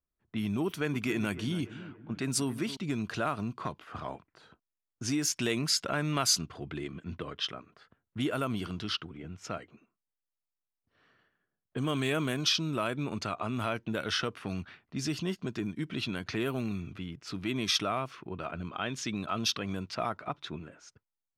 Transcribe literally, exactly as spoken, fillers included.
die notwendige Energie und den so wichtigen klaren Kopf raubt. Sie ist längst ein Massenproblem in Deutschland, wie alarmierende Studien zeigen. Immer mehr Menschen leiden unter anhaltender Erschöpfung, die sich nicht mit den üblichen Erklärungen wie zu wenig Schlaf oder einem einzigen anstrengenden Tag abtun lässt.